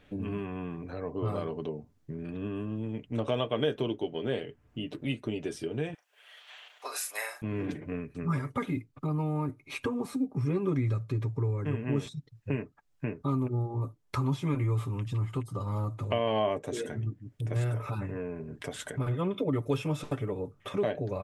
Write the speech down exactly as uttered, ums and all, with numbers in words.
ううーん。ん、なるほど、なるはい。ほど。うーん、なかなかね、トルコもね、いいと、いい国ですよね。そうですね。うん、うん、うまあ、ん。やっぱり、あの、人もすごくフレンドリーだっていうところは旅うん、うん、行してて、うん、うん。あの、楽しめる要素のうちの一つだなと思っああ、て確かに。るんですね。確かに。はい。うん、確かに。まあ、いろんなとこ旅行しましたけど、トルはい。コが